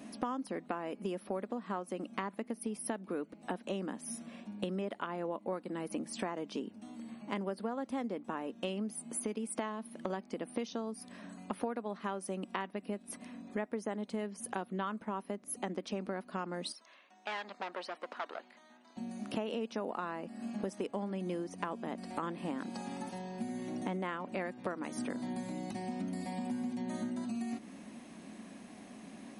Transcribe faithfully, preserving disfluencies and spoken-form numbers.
sponsored by the Affordable Housing Advocacy Subgroup of AMOS, a Mid-Iowa organizing strategy, and was well attended by Ames city staff, elected officials, affordable housing advocates, representatives of nonprofits and the Chamber of Commerce, and members of the public. K H O I was the only news outlet on hand. And now, Eric Burmeister.